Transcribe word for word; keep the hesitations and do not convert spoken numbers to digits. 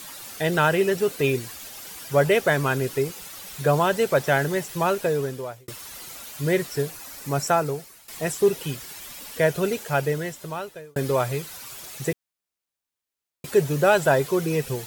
ऐं नारेल जो तेल वॾे पैमाने ते गंवा जे पचाइण में इस्तेमालु कयो वेंदो आहे। मिर्च, मसालो ऐं सुर्खी कैथोलिक खाधे में इस्तेमालु कयो वेंदो आहे, जेको हिकु जुदा ज़ाइको ॾिए थो।